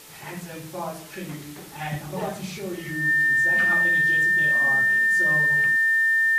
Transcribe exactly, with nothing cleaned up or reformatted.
hands and paws tribute, and I'm about to show you exactly how energetic they are. So